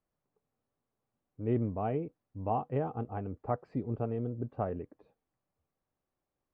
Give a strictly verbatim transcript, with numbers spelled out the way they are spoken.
Nebenbei war er an einem Taxi-Unternehmen beteiligt.